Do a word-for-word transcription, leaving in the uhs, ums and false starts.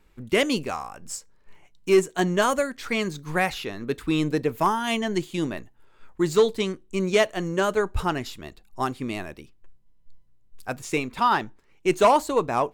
demigods is another transgression between the divine and the human, resulting in yet another punishment on humanity. At the same time, it's also about